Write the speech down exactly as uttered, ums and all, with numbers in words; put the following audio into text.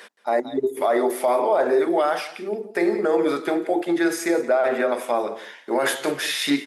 Aí, eu- aí eu falo, olha, eu acho que não tenho não, mas eu tenho um pouquinho de ansiedade. E ela fala, eu acho tão chique